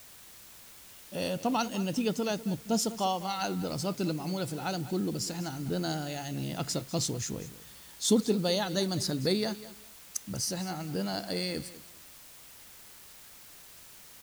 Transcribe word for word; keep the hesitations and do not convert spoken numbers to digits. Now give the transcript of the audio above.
طبعا النتيجة طلعت متسقة مع الدراسات اللي معمولة في العالم كله، بس احنا عندنا يعني أكثر قسوة شوية. صورة البياع دايما سلبية، بس احنا عندنا ايه